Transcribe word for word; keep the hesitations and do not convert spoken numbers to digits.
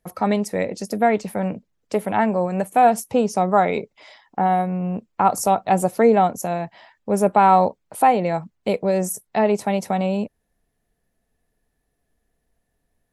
I've come into it, it's just a very different different angle. And the first piece I wrote um outside as a freelancer was about failure. It was early twenty twenty.